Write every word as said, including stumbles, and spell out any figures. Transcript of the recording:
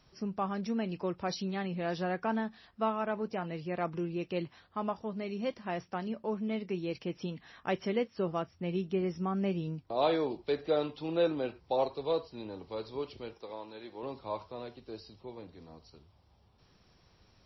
Պահանջում է Նիկոլ Փաշինյանի հրաժարականը վաղ առավոտյան էր եռաբլուր եկել։ Համախոհների հետ Հայաստանի օրհներգը երգեցին, այցելեց զոհվածների գերեզմաններին։ Այո, պետք է ընդունել մեր պարտված լինել, բայց ոչ մեր տղաների, որոնք հաղթանակի տեսիլքով են գնացել։